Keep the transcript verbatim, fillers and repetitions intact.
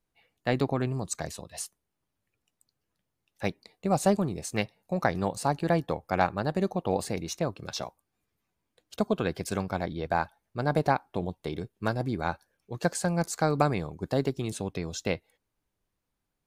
台所にも使えそうです。はい。では最後にですね、今回のサーキュライトから学べることを整理しておきましょう。一言で結論から言えば、学べたと思っている学びは、お客さんが使う場面を具体的に想定をして、